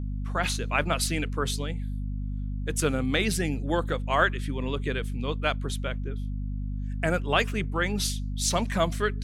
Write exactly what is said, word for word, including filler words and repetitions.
impressive. I've not seen it personally. It's an amazing work of art if you want to look at it from that perspective. And it likely brings some comfort